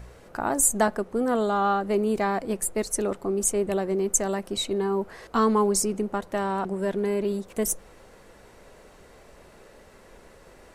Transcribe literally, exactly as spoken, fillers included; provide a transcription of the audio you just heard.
caz, dacă până la venirea experților Comisiei de la Veneția la Chișinău am auzit din partea guvernării despre